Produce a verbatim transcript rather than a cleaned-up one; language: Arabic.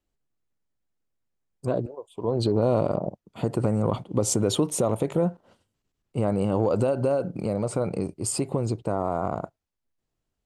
لا جيم اوف ثرونز ده حته تانيه لوحده، بس ده سوتس على فكره. يعني هو ده ده يعني مثلا السيكونز بتاع